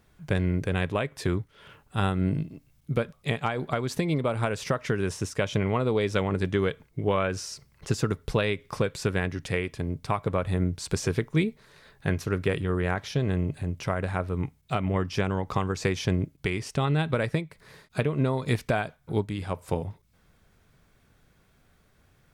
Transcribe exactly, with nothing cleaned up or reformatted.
than than I'd like to. Um, but I, I was thinking about how to structure this discussion, and one of the ways I wanted to do it was to sort of play clips of Andrew Tate and talk about him specifically and sort of get your reaction and, and try to have a, a more general conversation based on that. But I think, I don't know if that will be helpful.